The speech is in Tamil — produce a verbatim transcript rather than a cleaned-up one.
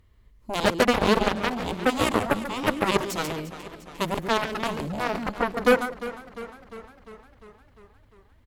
நிலத்தடி நீர் மட்டம் இப்பயே ரொம்ப கீழே போயிடுச்சு. எதிர்காலத்துல என்ன ஆக போகுதோ?